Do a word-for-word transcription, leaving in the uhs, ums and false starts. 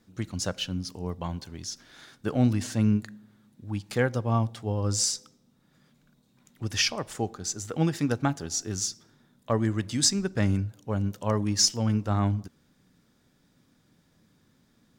preconceptions or boundaries. The only thing we cared about was, with a sharp focus, is the only thing that matters is, are we reducing the pain, or and are we slowing down